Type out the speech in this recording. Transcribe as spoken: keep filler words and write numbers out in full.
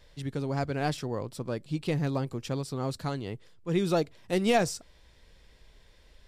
because of what happened at Astroworld. So, like, he can't headline Coachella, so now it's Kanye. But he was like, and yes,